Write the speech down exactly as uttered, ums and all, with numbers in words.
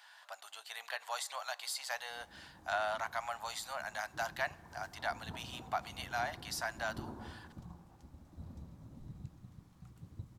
Puan tujuh kirimkan voice note lah. Kesis ada uh, rakaman voice note anda hantarkan, uh, tidak melebihi empat minit lah eh, kisah anda tu.